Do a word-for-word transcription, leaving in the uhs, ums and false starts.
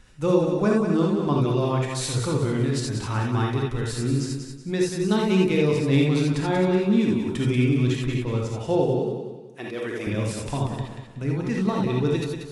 Though well known among a large circle of earnest and high-minded persons, Miss Nightingale's name was entirely new to the English people as a whole, and everything else upon it. They were delighted with its